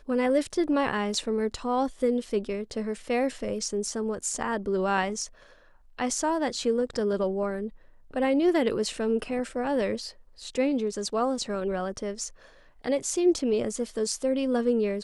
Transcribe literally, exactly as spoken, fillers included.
When I lifted my eyes from her tall, thin figure to her fair face and somewhat sad blue eyes, I saw that she looked a little worn, but I knew that it was from care for others, strangers as well as her own relatives, and it seemed to me as if those thirty loving years